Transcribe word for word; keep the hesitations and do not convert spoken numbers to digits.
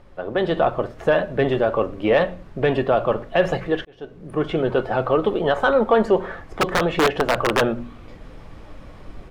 Tak, będzie to akord C, będzie to akord G, będzie to akord F. Za chwileczkę jeszcze wrócimy do tych akordów i na samym końcu spotkamy się jeszcze z akordem